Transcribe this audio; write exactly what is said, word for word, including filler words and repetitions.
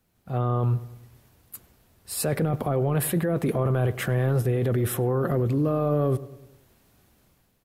Um, second up, I want to figure out the automatic trans, the A W four. I would love